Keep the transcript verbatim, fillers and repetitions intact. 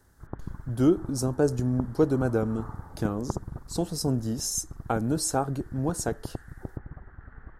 deux impasse du Bois de Madame, quinze, cent soixante-dix à Neussargues-Moissac